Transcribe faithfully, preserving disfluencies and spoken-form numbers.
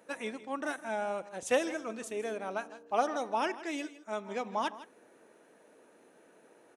இது போன்ற செயல்கள் வந்து செய்கிறதுனால பலரோட வாழ்க்கையில் மிக மாற்ற